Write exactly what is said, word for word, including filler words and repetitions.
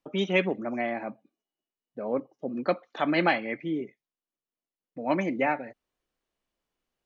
พี่จะให้ผมทำไงอะครับเดี๋ยวผมก็ทำให้ใหม่ไงพี่ผมว่าไม่เห็นยากเลย